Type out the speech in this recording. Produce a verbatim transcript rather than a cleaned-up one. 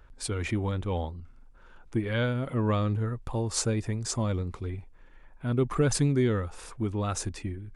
So she went on, the air around her pulsating silently, and oppressing the earth with lassitude.